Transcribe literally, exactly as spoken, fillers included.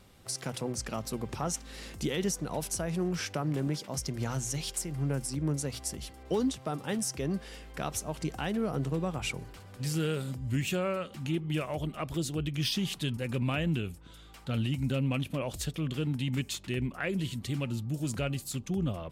Kartons gerade so gepasst. Die ältesten Aufzeichnungen stammen nämlich aus dem Jahr sechzehnhundertsiebenundsechzig. Und beim Einscannen gab es auch die eine oder andere Überraschung. Diese Bücher geben ja auch einen Abriss über die Geschichte der Gemeinde. Da liegen dann manchmal auch Zettel drin, die mit dem eigentlichen Thema des Buches gar nichts zu tun haben.